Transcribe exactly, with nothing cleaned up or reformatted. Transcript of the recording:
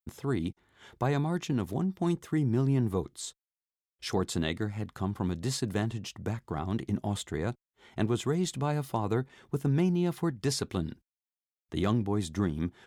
three by a margin of one point three million votes. Schwarzenegger had come from a disadvantaged background in Austria and was raised by a father with a mania for discipline. The young boy's dream